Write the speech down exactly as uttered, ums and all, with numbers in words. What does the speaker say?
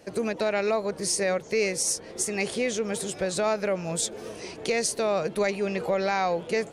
Δούμε τώρα λόγω της εορτής, συνεχίζουμε στους πεζόδρομους και στο, του Αγίου Νικολάου και